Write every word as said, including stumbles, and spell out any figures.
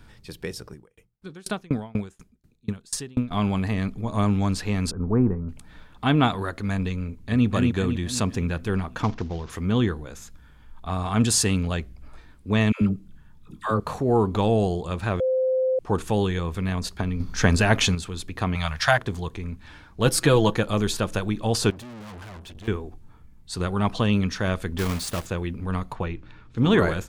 just basically waiting. There's nothing wrong with, you know, sitting on one hand on one's hands and waiting. I'm not recommending anybody, anybody go do anybody. something that they're not comfortable or familiar with. Uh, I'm just saying, like, when our core goal of having a portfolio of announced pending transactions was becoming unattractive looking, let's go look at other stuff that we also do know how to do, so that we're not playing in traffic doing stuff that we, we're not quite familiar right. with.